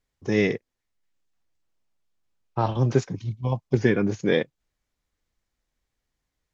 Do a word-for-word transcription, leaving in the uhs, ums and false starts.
で、あ、本当ですか？ギブアップ勢なんですね。